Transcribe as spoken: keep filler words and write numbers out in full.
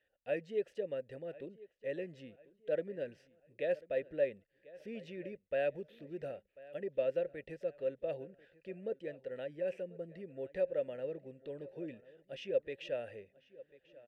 I जी एक्सच्या माध्यमातून L N G, terminals, gas pipeline, C G D पायाभूत सुविधा आणि बाजारपेठेचा कल पाहून किंमत यंत्रणा यासंबंधी मोठ्या प्रमाणावर गुंतवणूक होईल अशी अपेक्षा आहे.